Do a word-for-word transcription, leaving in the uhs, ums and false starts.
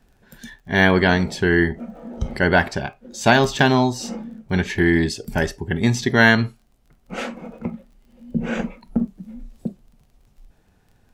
And we're going to go back to sales channels. We're going to choose Facebook and Instagram.